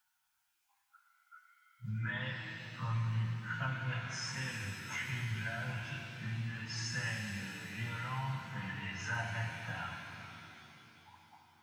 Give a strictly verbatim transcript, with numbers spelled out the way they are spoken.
Mais comme il traversait le criblage, une scène violente les arrêta.